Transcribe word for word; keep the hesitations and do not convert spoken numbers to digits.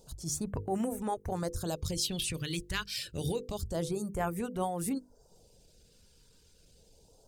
participe au mouvement pour mettre la pression sur l'État. Reportage et interview dans une